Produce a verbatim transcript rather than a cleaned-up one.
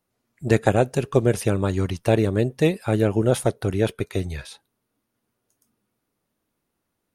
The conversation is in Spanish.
De carácter comercial mayoritariamente, hay algunas factorías pequeñas.